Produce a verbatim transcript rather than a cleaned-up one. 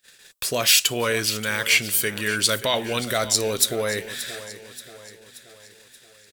plush toys and action figures. I bought one Godzilla toy